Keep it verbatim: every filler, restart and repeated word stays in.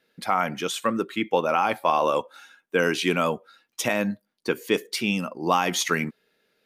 time, just from the people that I follow, there's, you know, ten to fifteen live streams